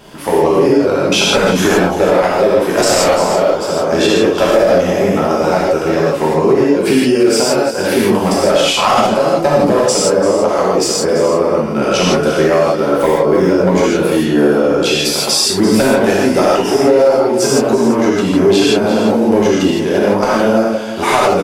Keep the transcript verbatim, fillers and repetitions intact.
فوضوية مش قادم فيها مقترحات في أسرع أجل القضاء النهائي على حالة الرياضة الفوضوية. في سنة ألفين وخمسة عشر عامة تم دراسة الرياضة حوالي سبع دورات من جملة الرياضة الفوضوية الموجودة في جيش الشمس. ويتم التهديد على الطفولة ولازم نكون موجودين، وجدنا نكون موجودين لأنه احنا الحالة